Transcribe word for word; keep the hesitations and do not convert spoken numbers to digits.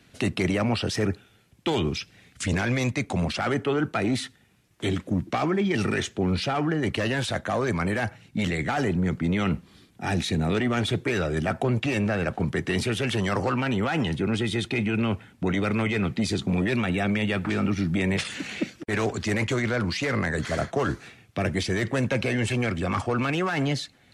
que queríamos hacer todos. Finalmente, como sabe todo el país, el culpable y el responsable de que hayan sacado de manera ilegal, en mi opinión, al senador Iván Cepeda de la contienda, de la competencia, es el señor Holman Ibáñez. Yo no sé si es que ellos no, Bolívar no oye noticias, como vive en Miami allá cuidando sus bienes, pero tienen que oír la Luciérnaga y Caracol, para que se dé cuenta que hay un señor que se llama Holman Ibáñez,